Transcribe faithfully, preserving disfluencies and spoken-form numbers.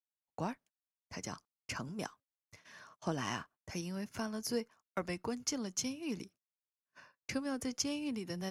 官，他叫程淼。后来啊，他因为犯了罪而被关进了监狱里。程淼在监狱里的那